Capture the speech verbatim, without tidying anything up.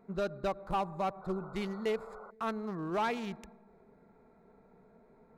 the, the cover to the left and right.